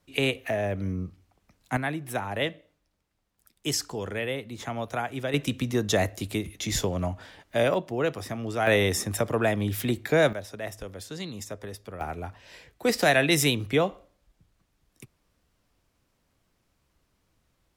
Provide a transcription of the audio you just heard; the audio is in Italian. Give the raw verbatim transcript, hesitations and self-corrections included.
e ehm, analizzare e scorrere, diciamo, tra i vari tipi di oggetti che ci sono, eh, oppure possiamo usare senza problemi il flick verso destra o verso sinistra per esplorarla. Questo era l'esempio